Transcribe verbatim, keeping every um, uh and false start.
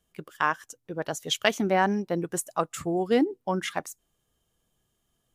gebracht, über das wir sprechen werden, denn du bist Autorin und schreibst